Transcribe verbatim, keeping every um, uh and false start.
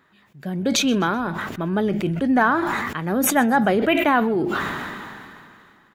గండు చీమ మమ్మల్ని తింటుందా? అనవసరంగా భయపెట్టావు.